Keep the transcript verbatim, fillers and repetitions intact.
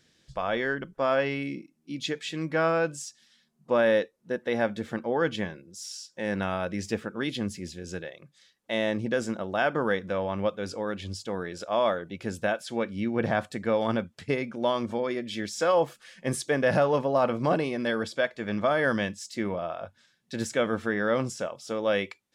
inspired by Egyptian gods, but that they have different origins in uh, these different regions he's visiting. And he doesn't elaborate, though, on what those origin stories are, because that's what you would have to go on a big, long voyage yourself and spend a hell of a lot of money in their respective environments to uh, to discover for your own self. So, like,